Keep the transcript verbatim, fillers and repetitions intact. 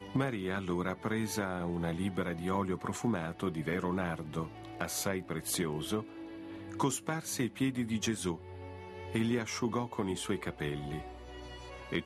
Maria allora, presa una libbra di olio profumato di vero nardo, assai prezioso, cosparse i piedi di Gesù e li asciugò con i suoi capelli, e